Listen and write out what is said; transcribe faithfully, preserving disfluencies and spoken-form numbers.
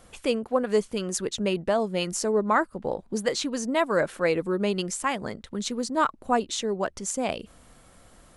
I think one of the things which made Belvane so remarkable was that she was never afraid of remaining silent when she was not quite sure what to say.